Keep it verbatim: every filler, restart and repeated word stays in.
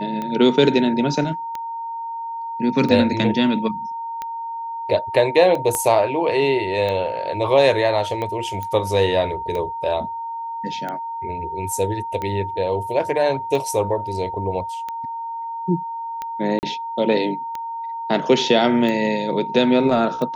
آه، ريو فيرديناند مثلا. ريو آه، فيرديناند كان جامد برضه. ك- كان جامد، بس له ايه، آه، نغير يعني عشان ما تقولش مختار زي يعني وكده وبتاع. ماشي يا عم. من من سبيل التغيير كده. وفي الاخر يعني بتخسر برضه زي كل ماتش. ماشي ولا يهم. هنخش يا عم آه، قدام، يلا على خط